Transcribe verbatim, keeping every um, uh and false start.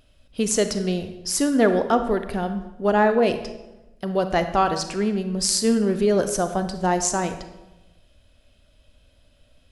He said to me, Soon there will upward come what I await, and what thy thought is dreaming must soon reveal itself unto thy sight.